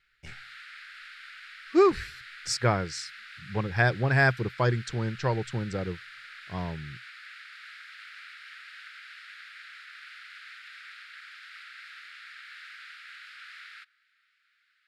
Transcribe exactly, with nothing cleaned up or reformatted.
Whew. This guy's one half, one half of the Fighting Twin, Charlo twins out of um,